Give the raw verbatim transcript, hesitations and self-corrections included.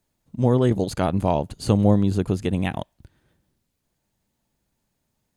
more labels got involved, so more music was getting out.